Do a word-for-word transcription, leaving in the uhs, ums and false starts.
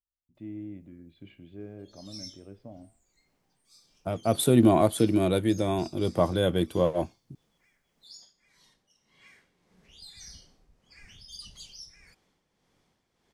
de ce sujet quand même intéressant, hein. A- Absolument, absolument. Ravi d'en reparler avec toi.